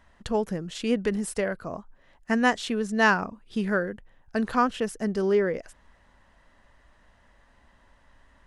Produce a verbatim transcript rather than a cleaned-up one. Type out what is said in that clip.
told him she had been hysterical, and that she was now, he heard, unconscious and delirious.